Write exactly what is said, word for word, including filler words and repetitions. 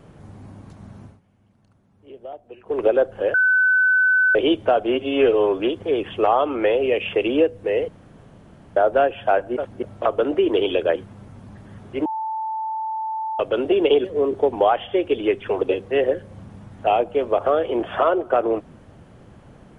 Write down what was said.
ये बात बिल्कुल गलत है। सही ताबीर ये होगी कि इस्लाम में या शरीयत में ज्यादा शादी की पाबंदी नहीं लगाई। जिन पाबंदी नहीं उनको मुआशरे के लिए छोड़ देते हैं ताकि वहाँ इंसान कानून